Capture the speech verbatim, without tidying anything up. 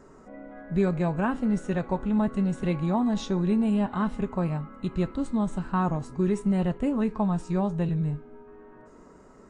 Biogeografinis ir ekoklimatinis regionas šiaurinėje Afrikoje, į pietus nuo Sacharos, kuris neretai laikomas jos dalimi.